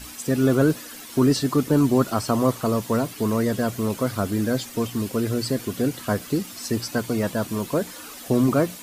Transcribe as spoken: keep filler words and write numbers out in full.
state level police recruitment board আসামৰ ফালৰ পৰা পুনৰ ইয়াতে আপোনালোকৰ হাবিলদাৰ পোষ্ট মুকলি হৈছে টোটেল থাৰ্টি ছিক্সটাকৈ ইয়াতে আপোনালোকৰ হোমগাৰ্ড